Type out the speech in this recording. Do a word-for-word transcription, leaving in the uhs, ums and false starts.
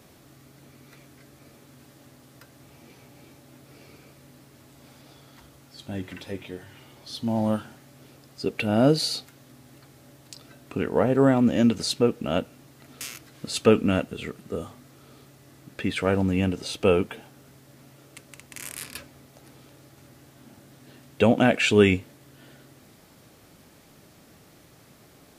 So now you can take your smaller zip ties, put it right around the end of the spoke nut. The spoke nut is the piece right on the end of the spoke. Don't actually